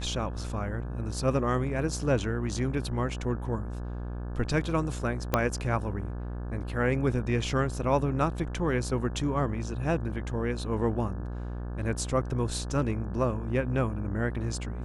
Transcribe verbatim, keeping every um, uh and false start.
A shot was fired, and the Southern Army at its leisure resumed its march toward Corinth, protected on the flanks by its cavalry, and carrying with it the assurance that although not victorious over two armies, it had been victorious over one, and had struck the most stunning blow yet known in American history.